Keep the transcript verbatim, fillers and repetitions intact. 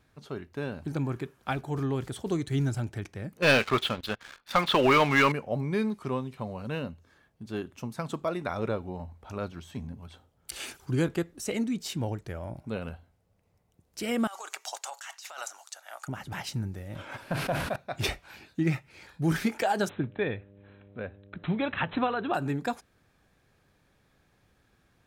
상처일 때 일단 뭐 이렇게 알코올로 이렇게 소독이 돼 있는 상태일 때, 네, 그렇죠. 이제 상처 오염 위험이 없는 그런 경우에는 이제 좀 상처 빨리 나으라고 발라줄 수 있는 거죠. 우리가 이렇게 샌드위치 먹을 때요, 네네, 잼하고 이렇게 버터 같이 발라서 먹잖아요. 그럼 아주 맛있는데 이게, 이게 무릎이 까졌을 때, 네, 두 개를 같이 발라주면 안 됩니까?